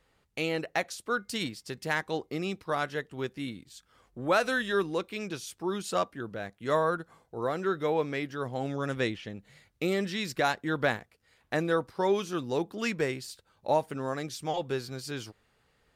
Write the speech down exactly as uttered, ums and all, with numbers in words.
and expertise to tackle any project with ease. Whether you're looking to spruce up your backyard or undergo a major home renovation, Angie's got your back. And their pros are locally based, often running small businesses